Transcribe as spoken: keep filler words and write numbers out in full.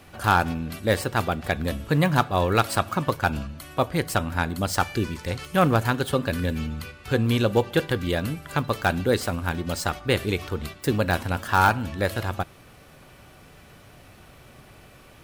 คารและสถาบันการเงินเพิ่นยังรับเอาหลักทรัพย์ค้ำประกันประเภทสังหาริมทรัพย์ตื้ออีกแต่ย้อนว่าทางกระทรวงการเงินเพิ่นมีระบบจดทะเบียนค้ำประกันด้วยสังหาริมทรัพย์แบบอิเล็กทรอนิกส์ซึ่งบรรดาธนาคารและสถาบัน